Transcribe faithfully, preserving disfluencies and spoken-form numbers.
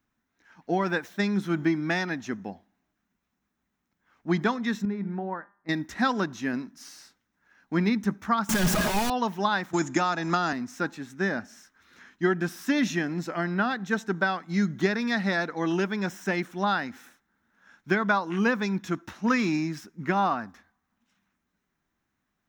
or that things would be manageable. We don't just need more intelligence. We need to process all of life with God in mind, such as this. Your decisions are not just about you getting ahead or living a safe life. They're about living to please God.